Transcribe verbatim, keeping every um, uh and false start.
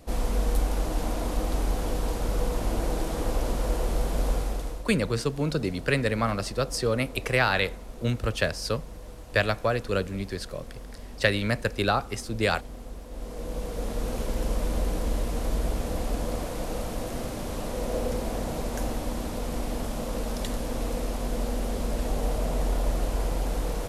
Quindi a questo punto devi prendere in mano la situazione e creare un processo per la quale tu raggiungi i tuoi scopi. Cioè devi metterti là e studiare.